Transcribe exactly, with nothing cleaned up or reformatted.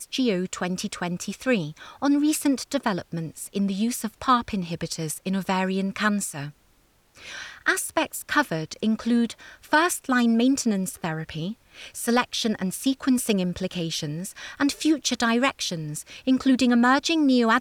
Geo twenty twenty-three on recent developments in the use of PARP inhibitors in ovarian cancer. Aspects covered include first-line maintenance therapy, selection and sequencing implications, and future directions, including emerging neoadjuvant